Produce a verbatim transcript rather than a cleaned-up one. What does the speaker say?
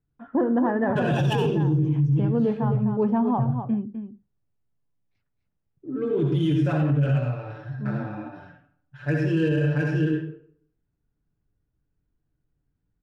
那还有点复杂。行，陆地上，我想好了。嗯嗯。陆地上的啊，还是还是